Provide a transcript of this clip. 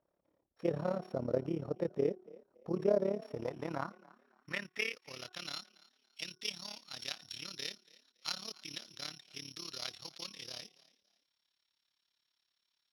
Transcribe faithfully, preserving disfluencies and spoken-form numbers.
ᱪᱮᱨᱦᱟ ᱥᱟᱢᱨᱟᱜᱤ ᱦᱚᱛᱮᱛᱮ ᱯᱩᱡᱟ ᱨᱮ ᱥᱮᱞᱮᱫ ᱞᱮᱱᱟ ᱢᱮᱱᱛᱮ ᱚᱞ ᱟᱠᱟᱱᱟ, ᱮᱱᱛᱮ ᱦᱚᱸ ᱟᱡᱟᱜ ᱡᱤᱭᱚᱱ ᱨᱮ ᱟᱨᱦᱚᱸ ᱛᱤᱱᱟᱹᱜ ᱜᱟᱱ ᱦᱤᱱᱫᱩ ᱨᱟᱡᱽ ᱦᱚᱯᱚᱱ ᱮᱨᱟᱭ